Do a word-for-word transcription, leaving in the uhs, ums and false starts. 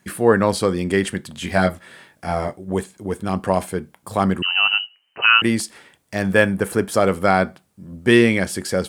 before, and also the engagement that you have uh, with with nonprofit climate charities, and then the flip side of that, being a successful